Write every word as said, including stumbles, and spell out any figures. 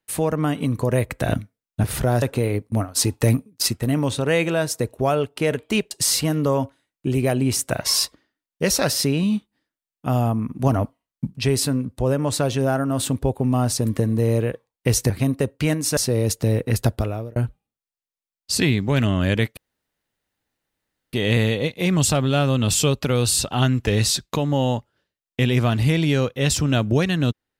forma incorrecta. La frase que, bueno, si, ten, si tenemos reglas de cualquier tipo siendo legalistas. ¿Es así? Um, bueno, Jason, ¿podemos ayudarnos un poco más a entender esta gente piensa este, esta palabra? Sí, bueno, Eric, que hemos hablado nosotros antes cómo el Evangelio es una buena